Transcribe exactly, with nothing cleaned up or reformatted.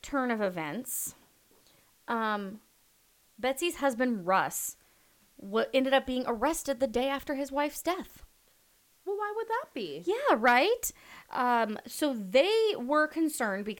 turn of events, um, Betsy's husband, Russ, w- ended up being arrested the day after his wife's death. Well, why would that be? Yeah, right? Um, so they were concerned because